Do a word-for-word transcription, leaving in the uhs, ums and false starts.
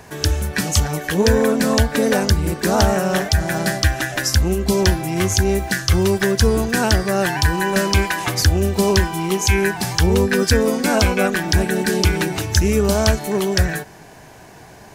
Asafuna phela ngedwa Sungombisi ukuthi ungabangani Sungombisi ukuthi ungabangani Siwakuka